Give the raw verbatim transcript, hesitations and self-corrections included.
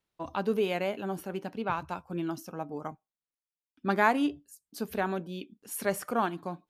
a dovere la nostra vita privata con il nostro lavoro. Magari s soffriamo di stress cronico,